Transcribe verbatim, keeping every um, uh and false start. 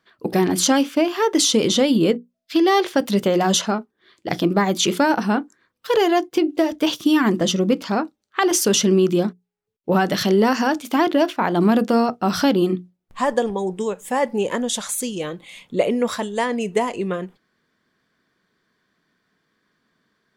وكانت شايفة هذا الشيء جيد خلال فترة علاجها، لكن بعد شفائها قررت تبدأ تحكي عن تجربتها على السوشيال ميديا، وهذا خلاها تتعرف على مرضى آخرين. هذا الموضوع فادني أنا شخصياً، لأنه خلاني دائماً